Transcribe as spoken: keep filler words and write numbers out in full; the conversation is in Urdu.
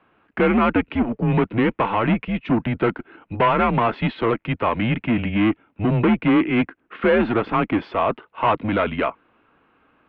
کرناٹک کی حکومت نے پہاڑی کی چوٹی تک بارہ ماسی سڑک کی تعمیر کے لیے ممبئی کے ایک فیض رساں کے ساتھ ہاتھ ملا لیا۔